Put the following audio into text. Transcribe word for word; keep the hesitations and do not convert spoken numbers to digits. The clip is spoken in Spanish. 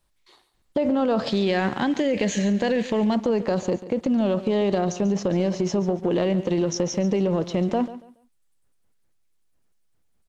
Tecnología. Antes de que se asentara el formato de cassette, ¿qué tecnología de grabación de sonido se hizo popular entre los sesenta y los ochenta?